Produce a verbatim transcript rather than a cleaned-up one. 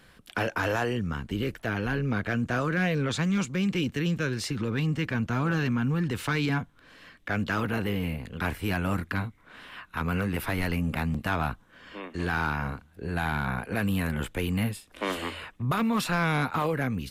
al, al alma, directa al alma. Cantaora en los años veinte y treinta del siglo veinte, cantaora de Manuel de Falla, cantaora de García Lorca. A Manuel de Falla le encantaba la, la, la niña de los peines. Uh-huh. Vamos a ahora mismo.